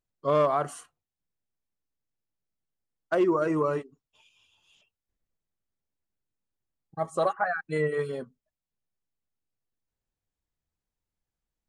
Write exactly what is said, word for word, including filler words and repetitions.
اه عارف. ايوه ايوه ايوه. انا بصراحه يعني